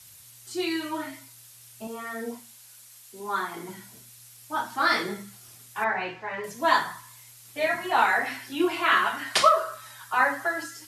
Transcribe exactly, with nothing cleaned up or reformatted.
two, and one. What fun. All right, friends. Well, there we are. You have whew, our first